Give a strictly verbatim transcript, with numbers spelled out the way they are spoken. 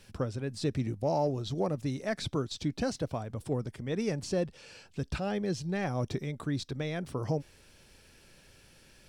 President Zippy Duvall was one of the experts to testify before the committee and said the time is now to increase demand for home